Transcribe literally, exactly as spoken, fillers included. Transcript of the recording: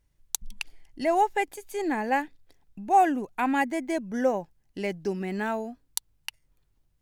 Le woƒe titina la, bɔlu amadede blɔ le dome na wo.